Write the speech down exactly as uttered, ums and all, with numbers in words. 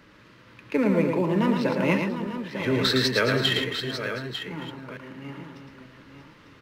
Give me a ring, go on, the number's up, yeah? Your sister, isn't she?